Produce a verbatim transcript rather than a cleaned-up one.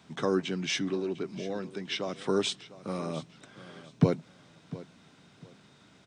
encourage him to shoot a little bit more and think shot first. Uh, but